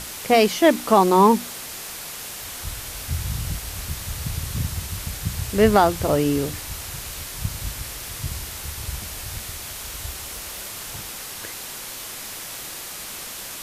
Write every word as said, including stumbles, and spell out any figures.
Okej, okay, szybko no. Wywal to i już.